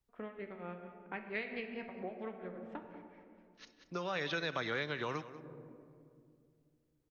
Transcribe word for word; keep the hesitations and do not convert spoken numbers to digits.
그럴 리가. 아니, 여행 얘기해. 막 뭐 물어보려고 했어? 너가 예전에 막 여행을 여러